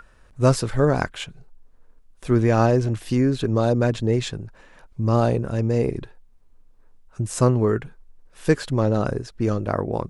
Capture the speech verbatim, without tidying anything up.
Thus of her action, through the eyes infused in my imagination, mine I made, and sunward fixed mine eyes beyond our want.